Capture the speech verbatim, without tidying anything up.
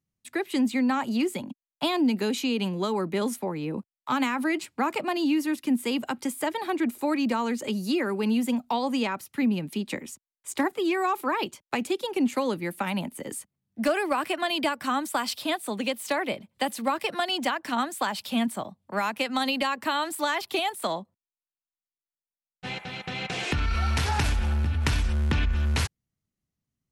subscriptions you're not using and negotiating lower bills for you. On average, Rocket Money users can save up to seven hundred forty dollars a year when using all the app's premium features. Start the year off right by taking control of your finances. Go to rocketmoney.com slash cancel to get started. That's rocketmoney.com slash cancel. rocketmoney.com slash cancel.